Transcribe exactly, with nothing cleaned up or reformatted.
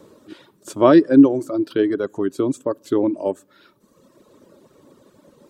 zwei Änderungsanträge der Koalitionsfraktionen auf